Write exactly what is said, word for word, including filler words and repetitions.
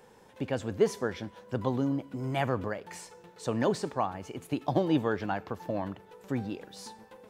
Because with this version, the balloon never breaks. So no surprise, it's the only version I've performed for years.